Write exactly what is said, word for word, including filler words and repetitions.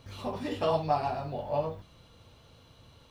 เขาไม่ยอมมาหมอ